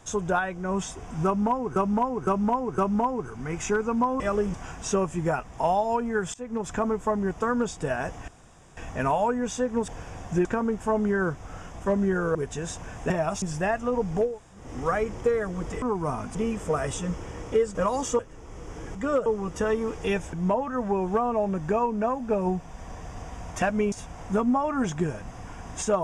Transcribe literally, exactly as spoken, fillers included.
Also diagnose the motor, the motor, the motor, the motor. Make sure the motor L E D. So if you got all your signals coming from your thermostat and all your signals that are coming from your from your switches, that's that little board right there with the rods D flashing is that also good. Will tell you if the motor will run on the go no go. That means the motor's good. So